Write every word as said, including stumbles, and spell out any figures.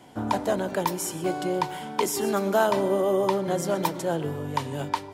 atana kanisi yete Yesu nangao nazwa natalo ya ya